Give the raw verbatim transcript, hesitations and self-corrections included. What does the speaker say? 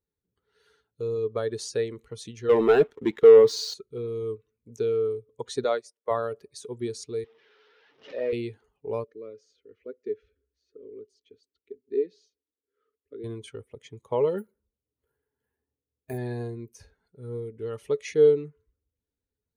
uh, by the same procedural map, because uh, the oxidized part is obviously a lot less reflective. So let's just get this, plug it into reflection color, and uh, the reflection